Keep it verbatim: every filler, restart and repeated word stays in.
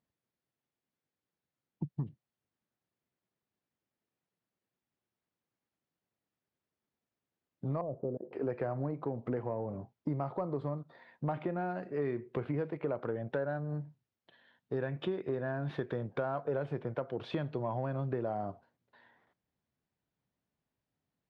No, eso le, le queda muy complejo a uno. Y más cuando son, más que nada, eh, pues fíjate que la preventa eran, eran que eran setenta era el setenta por ciento más o menos de la,